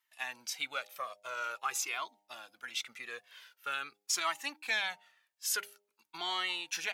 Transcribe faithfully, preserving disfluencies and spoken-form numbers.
and he worked for uh, I C L, uh, the British computer firm. So I think uh, sort of my trajectory